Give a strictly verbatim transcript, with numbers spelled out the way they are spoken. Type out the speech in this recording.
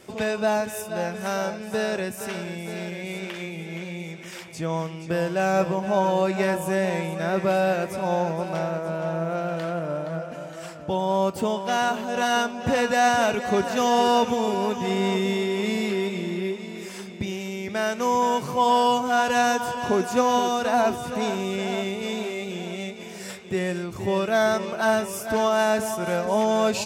به وصل هم برسیم، جان به لبهای زینبت آمد. با تو قهرم پدر کجا بودی، بی من و خواهرت کجا رفتی، دل خورم از تو عصر عاشق